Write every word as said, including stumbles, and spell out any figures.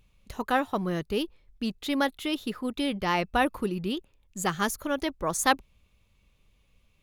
থকাৰ সময়তেই পিতৃ মাতৃয়ে শিশুটিৰ ডায়েপাৰ খুলি দি জাহাজখনতে প্ৰস্ৰাৱ